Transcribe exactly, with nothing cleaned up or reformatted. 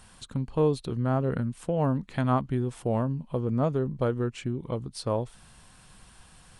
is composed of matter and form cannot be the form of another by virtue of itself.